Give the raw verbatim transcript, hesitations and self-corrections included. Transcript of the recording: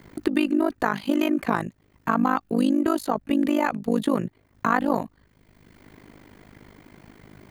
ᱩᱫᱵᱤᱜᱱᱚ ᱛᱟᱦᱮᱸ ᱞᱮᱱᱠᱷᱟᱱ, ᱟᱢᱟᱜ ᱩᱭᱱᱰᱳ ᱥᱚᱯᱤᱝ ᱨᱮᱭᱟᱜ ᱵᱩᱡᱩᱱ ᱟᱨᱦᱚᱸ